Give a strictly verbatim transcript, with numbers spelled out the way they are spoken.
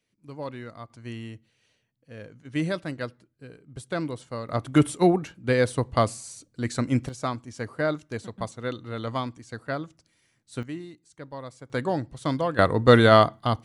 Då var det ju att vi, eh, vi helt enkelt eh, bestämde oss för att Guds ord, det är så pass liksom, intressant i sig självt, det är så pass re- relevant i sig självt. Så vi ska bara sätta igång på söndagar och börja att